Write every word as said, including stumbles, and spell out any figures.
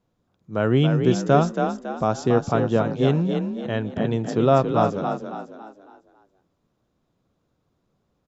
Marine Vista, Pasir Panjang Inn, and Peninsula Plaza.